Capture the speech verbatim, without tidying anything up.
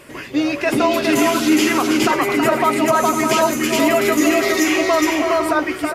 E em questão de rio de rima, sabe que eu faço a divisão. E hoje eu me hoje eu fico, mano, sabe que